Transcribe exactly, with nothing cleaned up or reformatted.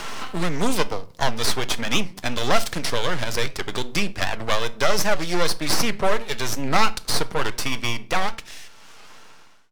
removable on the Switch Mini, and the left controller has a typical D-pad. While it does have a U S B C port, it does not support a T V dock.